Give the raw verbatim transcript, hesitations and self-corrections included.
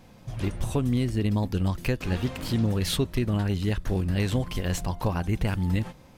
Les premiers éléments de l'enquête, la victime aurait sauté dans la rivière pour une raison qui reste encore à déterminer.